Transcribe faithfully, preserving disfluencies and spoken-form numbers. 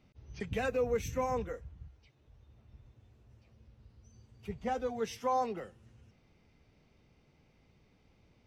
Together we're stronger. Together we're stronger.